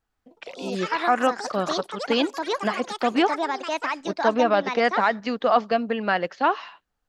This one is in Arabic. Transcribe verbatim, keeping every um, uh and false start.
يتحرك يتحرك خطوتين خطوتين تمشي ناحية الطابية، وبعد ناحية كده تعدي الطابية، وتقف والطابية جنب بعد الملك، كده صح؟ تعدي وتقف جنب الملك، صح؟